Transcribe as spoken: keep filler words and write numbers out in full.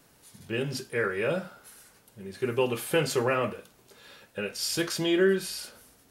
Ben's area, and he's going to build a fence around it. And it's six meters